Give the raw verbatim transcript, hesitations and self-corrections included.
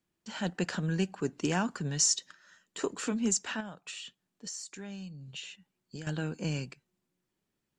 had become liquid, the alchemist took from his pouch the strange yellow egg.